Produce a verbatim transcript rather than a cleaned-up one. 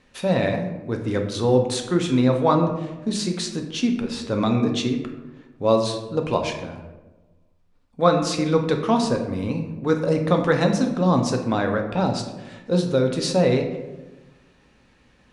Fair, with the absorbed scrutiny of one who seeks the cheapest among the cheap, was Laploshka. Once he looked across at me with a comprehensive glance at my repast, as though to say,